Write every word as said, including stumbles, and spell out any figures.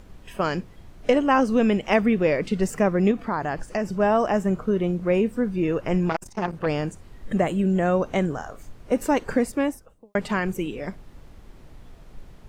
fun. It allows women everywhere to discover new products, as well as including rave review and must-have brands that you know and love. It's like Christmas four times a year.